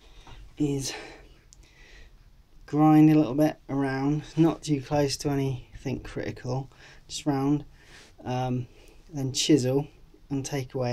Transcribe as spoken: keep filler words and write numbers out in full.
is grind a little bit around, not too close to anything critical, just round, um, then chisel and take away